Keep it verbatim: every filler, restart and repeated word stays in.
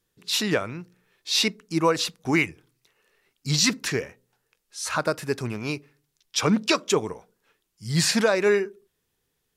칠 년 십일월 십구일 이집트의 사다트 대통령이 전격적으로 이스라엘을